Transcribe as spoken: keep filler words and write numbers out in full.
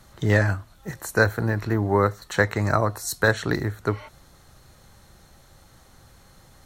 Yeah, it's definitely worth checking out, especially if the